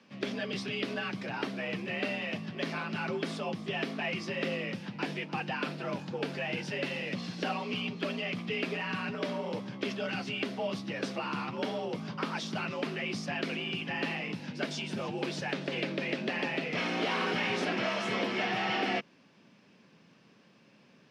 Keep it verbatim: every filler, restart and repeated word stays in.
Když nemyslím na kraviny, nechám narůst sobě pejzy, ať vypadám trochu crazy. Zalomím to někdy k ránu, když dorazím pozdě z vlámu, a až stanu nejsem línej, začít znovu jsem tím vinnej. Já nejsem rozumnej.